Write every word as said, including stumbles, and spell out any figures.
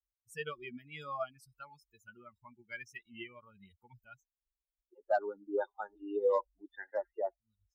Cero, bienvenido a En Eso Estamos. Te saludan Juan Cucarese y Diego Rodríguez. ¿Cómo estás? ¿Qué tal? Buen día, Juan y Diego. Muchas gracias